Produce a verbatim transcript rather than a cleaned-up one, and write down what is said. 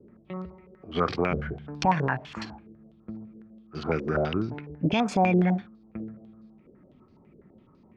زرافة. زرافة. غزال. غزال.